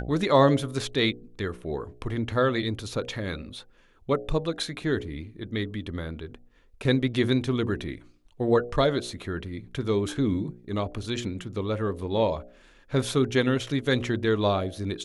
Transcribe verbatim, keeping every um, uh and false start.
Were the arms of the state, therefore, put entirely into such hands, what public security, it may be demanded, can be given to liberty, or what private security to those who, in opposition to the letter of the law, have so generously ventured their lives in its